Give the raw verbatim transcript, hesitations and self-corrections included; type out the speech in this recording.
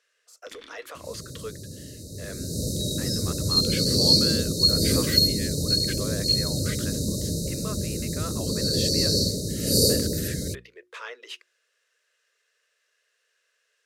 Also einfach ausgedrückt, ähm, eine mathematische Formel oder ein Schachspiel oder die Steuererklärung stressen uns immer weniger, auch wenn es schwer ist, als Gefühle, die mit Peinlichkeit